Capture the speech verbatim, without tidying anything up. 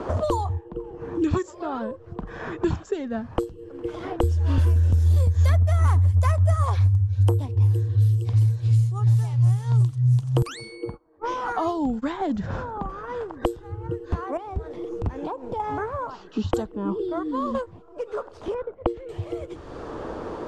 No, it's not. Don't say that. Dada! Dada! Dada. What the hell? Oh, red. Red. Dada. You're stuck now. Purple.